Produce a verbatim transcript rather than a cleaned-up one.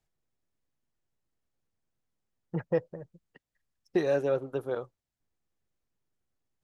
Sí, hace bastante feo.